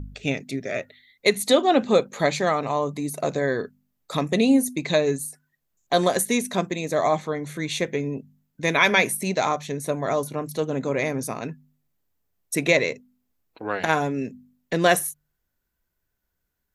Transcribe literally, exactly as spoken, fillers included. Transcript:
can't do that. It's still going to put pressure on all of these other companies, because unless these companies are offering free shipping, then I might see the option somewhere else, but I'm still going to go to Amazon to get it. Right. Um, unless